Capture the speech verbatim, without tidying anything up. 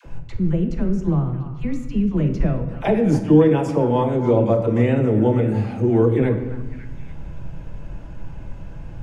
To Leto's Law. Here's Steve Leto. I did a story not so long ago about the man and the woman who were in a